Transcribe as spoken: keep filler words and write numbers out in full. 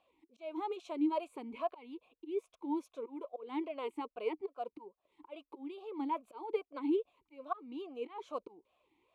जेव्हा मी शनिवारी संध्याकाळी ईस्ट कोस्ट रोड ओलांडण्याचा प्रयत्न करतो आणि कोणीही मला जाऊ देत नाही तेव्हा मी निराश होतो.